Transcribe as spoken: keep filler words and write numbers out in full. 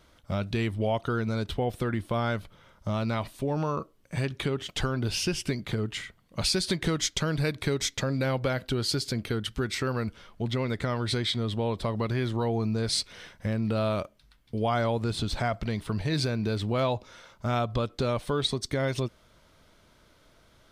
uh, Dave Walker. And then at twelve thirty-five, uh, now former head coach turned assistant coach, assistant coach turned head coach, turned now back to assistant coach, Britt Sherman will join the conversation as well to talk about his role in this and uh, why all this is happening from his end as well. Uh, but uh, first, let's guys, let's